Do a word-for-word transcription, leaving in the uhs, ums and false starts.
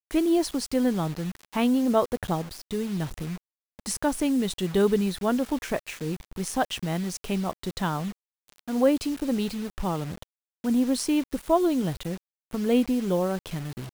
Phineas was still in London, hanging about the clubs, doing nothing, discussing Mister Daubeny's wonderful treachery with such men as came up to town, and waiting for the meeting of Parliament, when he received the following letter from Lady Laura Kennedy.